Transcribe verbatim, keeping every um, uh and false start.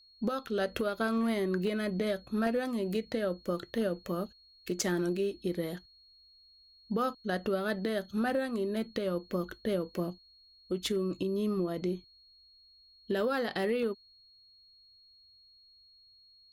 Bok latwak angwen gin adek ma rangigi te opok te opok kicanogi i rek. Bok latwak adek ma rangine te opok te opok ocung inyim wadi. Lawala aryo